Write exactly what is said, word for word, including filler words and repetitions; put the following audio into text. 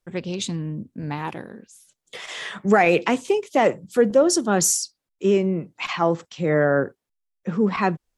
certification matters. Right. I think that for those of us in healthcare who have